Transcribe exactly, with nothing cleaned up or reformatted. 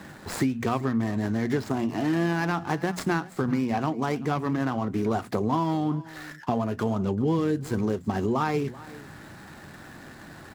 see government and they're just like, eh, I don't, I, that's not for me. I don't like government. I want to be left alone. I want to go in the woods and live my life.